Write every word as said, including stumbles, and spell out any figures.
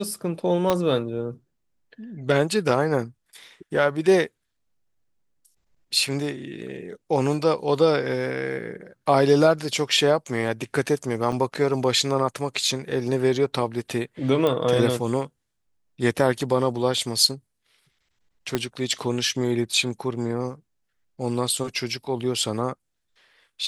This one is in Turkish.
sıkıntı olmaz bence. Bence de aynen. Ya bir de şimdi e, onun da o da e, aileler de çok şey yapmıyor ya, dikkat etmiyor. Ben bakıyorum, başından atmak için eline veriyor tableti, Değil mi? Aynen. telefonu. Yeter ki bana bulaşmasın. Çocukla hiç konuşmuyor, iletişim kurmuyor. Ondan sonra çocuk oluyor sana.